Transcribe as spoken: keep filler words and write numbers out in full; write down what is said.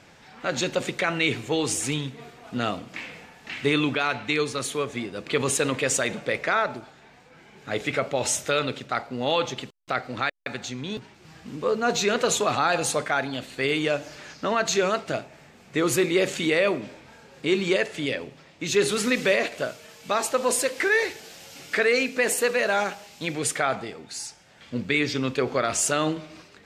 Não adianta ficar nervosinho, não. Dê lugar a Deus na sua vida. Porque você não quer sair do pecado, aí fica postando que está com ódio, que está com raiva de mim. Não adianta a sua raiva, a sua carinha feia. Não adianta. Deus, Ele é fiel. Ele é fiel. E Jesus liberta. Basta você crer. Crer e perseverar em buscar a Deus. Um beijo no teu coração.